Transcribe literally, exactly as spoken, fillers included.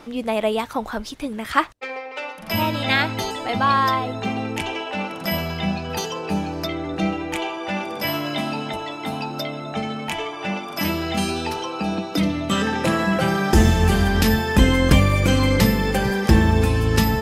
อยู่ในระยะของความคิดถึงนะคะแค่นี้นะบ๊ายบาย